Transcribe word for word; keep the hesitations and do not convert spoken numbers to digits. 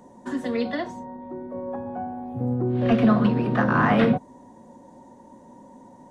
Susan, read this. I can only read the I.